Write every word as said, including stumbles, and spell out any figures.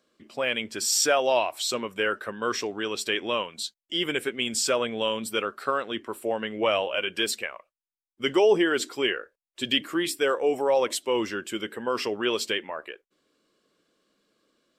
planning to sell off some of their commercial real estate loans, even if it means selling loans that are currently performing well at a discount. The goal here is clear: to decrease their overall exposure to the commercial real estate market.